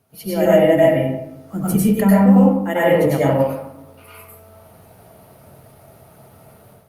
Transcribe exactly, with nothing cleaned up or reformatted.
Fikzioaren ere, ontzitik kanpo are gutxiago.